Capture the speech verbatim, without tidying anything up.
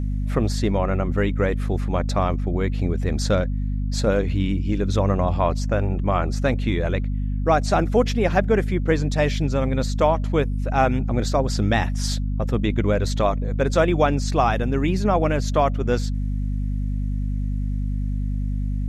from CMON, and I'm very grateful for my time for working with him. So so he, he lives on in our hearts and minds. Thank you, Alec. Right, so unfortunately, I have got a few presentations, and I'm going to start with um, I'm going to start with some maths. I thought it would be a good way to start, but it's only one slide. And the reason I want to start with this